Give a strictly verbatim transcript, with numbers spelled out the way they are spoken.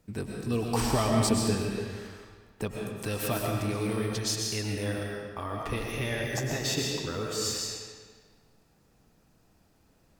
the little crumbs of the the the fucking deodorant just in their armpit hair. Isn't that shit gross?